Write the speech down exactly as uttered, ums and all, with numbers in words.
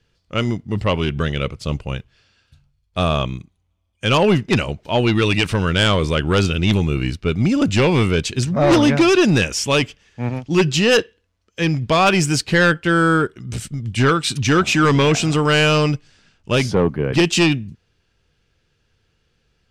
I mean, we'll probably bring it up at some point. Um, and all we, you know, all we really get from her now is like Resident Evil movies. But Mila Jovovich is really oh, yeah. good in this. Like, mm-hmm. legit embodies this character, jerks jerks your emotions around. Like, so good. Get you